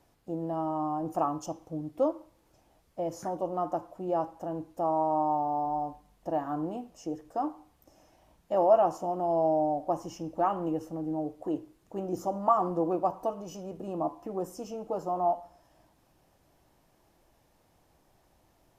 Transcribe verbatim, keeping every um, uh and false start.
in, uh, in Francia appunto, e sono tornata qui a trentatré anni circa e ora sono quasi cinque anni che sono di nuovo qui, quindi sommando quei quattordici di prima più questi cinque sono